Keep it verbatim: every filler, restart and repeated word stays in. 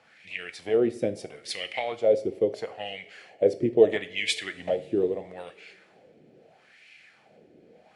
here. It's very sensitive. So I apologize to the folks at home. As people are getting used to it, you might hear a little more